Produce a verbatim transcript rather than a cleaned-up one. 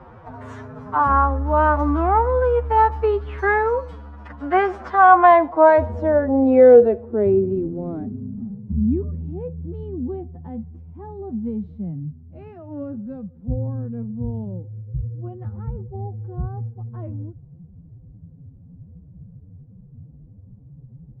Uh, well, normally that'd be true. This time I'm quite certain you're the crazy one. You hit me with a television. It was a portable. When I woke up, I...